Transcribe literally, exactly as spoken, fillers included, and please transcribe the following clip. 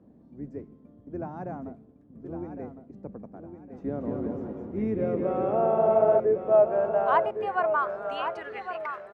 വിജയ്. ഇതിൽ ആരാണ് ഇഷ്ടപ്പെട്ട താരം? ആദിത്യ വർമ്മ തിയേറ്ററുകളിലേക്ക്.